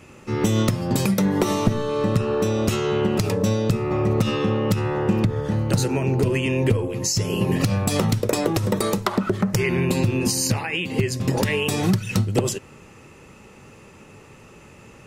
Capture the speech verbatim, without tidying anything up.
Does a Mongolian go insane? Inside his brain, those